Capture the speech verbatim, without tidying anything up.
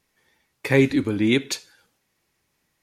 Kate überlebt.